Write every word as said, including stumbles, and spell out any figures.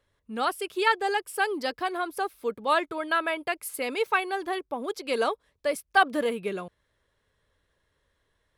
नौसिखिया दलक सङ्ग जखन हमसभ फुटबॉल टूर्नामेंटक सेमीफाइनल धरि पहुँचि गेलहुँ तँ स्तब्ध रहि गेलहुँ।